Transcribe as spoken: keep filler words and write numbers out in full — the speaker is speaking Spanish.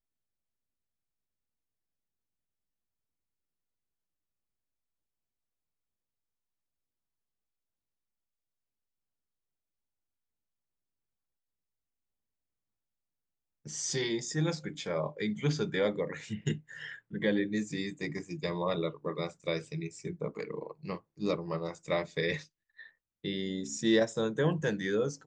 Sí, sí lo he escuchado. E incluso te iba a corregir. Porque al inicio dijiste que se llamaba la hermanastra de Cenicienta, pero no, la hermanastra Fe. Y sí, hasta donde tengo entendido, es